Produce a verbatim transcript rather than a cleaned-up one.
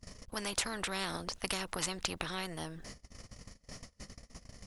When they turned round, the gap was empty behind them.